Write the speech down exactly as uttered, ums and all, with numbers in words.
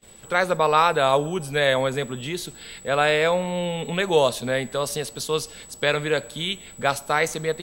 Atrás da balada, a Woods, né, é um exemplo disso, ela é um, um negócio, né? Então, assim, as pessoas esperam vir aqui, gastar e ser bem atendidas.